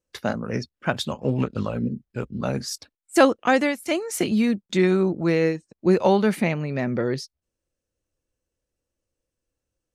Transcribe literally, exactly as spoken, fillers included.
families, perhaps not all at the moment, but most. So are there things that you do with with older family members